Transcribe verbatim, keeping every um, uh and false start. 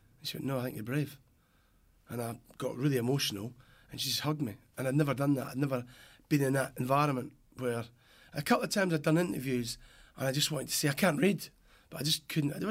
And she went, no, I think you're brave. And I got really emotional, and she just hugged me. And I'd never done that. I'd never been in that environment where a couple of times I'd done interviews, and I just wanted to say, I can't read, but I just couldn't.